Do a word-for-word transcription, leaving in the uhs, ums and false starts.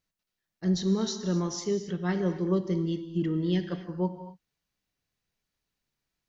Ens mostra amb el seu treball el dolor tenyit d'ironia que provoca